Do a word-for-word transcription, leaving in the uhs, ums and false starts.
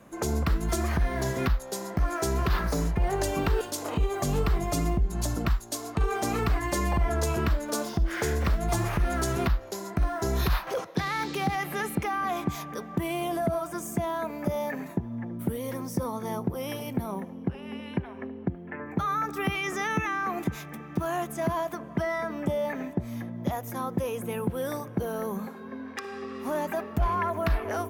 That's how days there will go. Where the power of